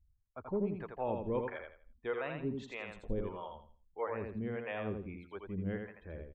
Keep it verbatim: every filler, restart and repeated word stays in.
According to Paul Broca, their language stands quite alone, or has mere analogies with the American type.